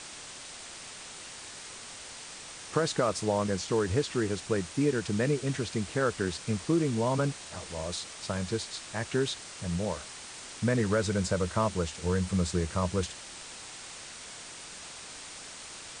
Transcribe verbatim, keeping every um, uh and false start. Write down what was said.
Prescott's long and storied history has played theater to many interesting characters, including lawmen, outlaws, scientists, actors, and more. Many residents have accomplished or infamously accomplished